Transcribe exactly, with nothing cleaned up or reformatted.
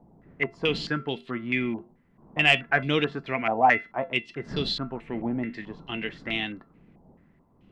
it's so simple for you, and I've I've noticed it throughout my life. I, it's it's so simple for women to just understand